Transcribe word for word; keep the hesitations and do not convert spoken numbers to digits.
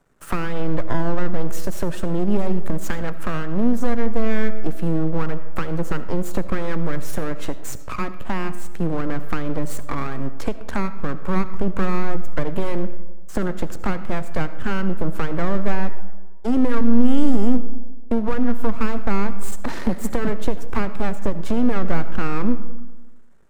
find all our links to social media. You can sign up for our newsletter there. If you want to find us on Instagram, we're Sorachicks Podcast. If you want to find us on TikTok, we're Broccoli Broads. But again, Sorachicks Podcast dot com. You can find all of that. Email me your wonderful high thoughts at Sorachicks Podcast at gmail dot com.